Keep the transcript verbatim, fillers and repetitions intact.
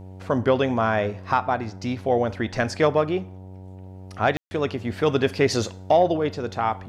from building my Hot Bodies D four one three ten scale buggy. I just feel like if you fill the diff cases all the way to the top,